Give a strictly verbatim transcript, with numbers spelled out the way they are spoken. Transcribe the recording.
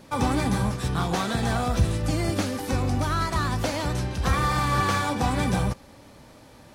I wanna know, I wanna know.